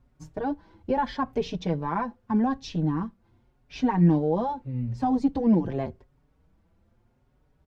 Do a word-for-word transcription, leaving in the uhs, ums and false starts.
Era șapte și ceva, am luat cina și la nouă mm. s-a auzit un urlet.